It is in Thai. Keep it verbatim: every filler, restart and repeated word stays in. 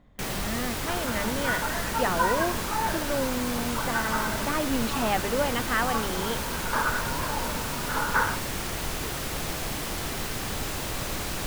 อาถ้าอย่างงั้นเนี่ยเดี๋ยวคุณลุงจะได้วีลแชร์ไปด้วยนะคะวันนี้